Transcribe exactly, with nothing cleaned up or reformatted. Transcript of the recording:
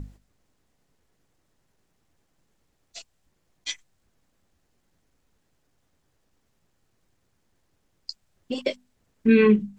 Iya. Hmm.